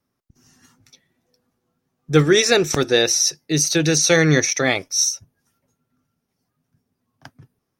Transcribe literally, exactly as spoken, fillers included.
The reason for this is to discern your strengths.